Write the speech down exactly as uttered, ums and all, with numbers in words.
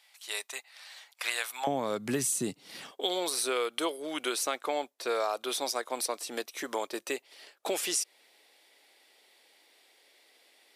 qui a été grièvement blessé. onze deux roues de cinquante à deux cent cinquante centimètres cubes ont été confisquées.